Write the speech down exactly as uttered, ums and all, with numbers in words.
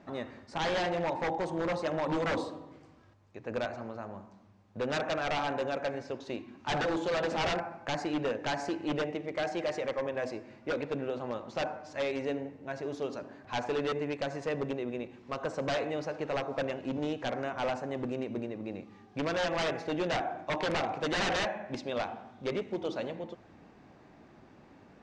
Saya hanya mau fokus ngurus yang mau diurus. Kita gerak sama-sama. Dengarkan arahan, dengarkan instruksi. Ada usul, ada saran, kasih ide, kasih identifikasi, kasih rekomendasi. Yuk kita duduk sama. Ustaz, saya izin ngasih usul, Ustaz. Hasil identifikasi saya begini-begini. Maka sebaiknya Ustaz kita lakukan yang ini karena alasannya begini, begini, begini. Gimana yang lain? Setuju enggak? Oke bang, kita jalan ya. Bismillah. Jadi putusannya putus.